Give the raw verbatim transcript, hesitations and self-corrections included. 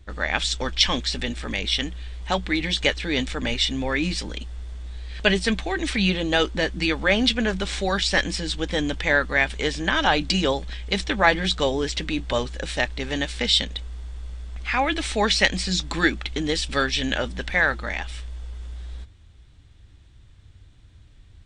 paragraphs or chunks of information help readers get through information more easily. But it's important for you to note that the arrangement of the four sentences within the paragraph is not ideal if the writer's goal is to be both effective and efficient. How are the four sentences grouped in this version of the paragraph?